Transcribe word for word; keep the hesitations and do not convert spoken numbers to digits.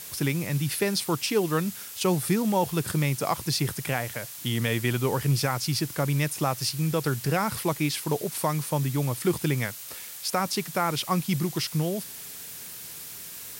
en Defence for Children zoveel mogelijk gemeenten achter zich te krijgen. Hiermee willen de organisaties het kabinet laten zien dat er draagvlak is voor de opvang van de jonge vluchtelingen. Staatssecretaris Ankie Broekers-Knol